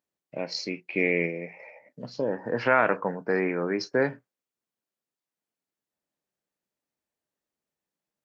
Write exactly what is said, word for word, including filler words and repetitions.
Así que, no sé, es raro como te digo, ¿viste?